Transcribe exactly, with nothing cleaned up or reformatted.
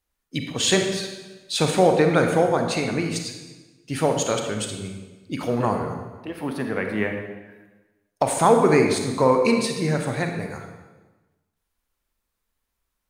I procent, så får dem, der i forvejen tjener mest, de får den største lønstigning i kroner og øre. Det er fuldstændig rigtigt, ja. Og fagbevægelsen går ind til de her forhandlinger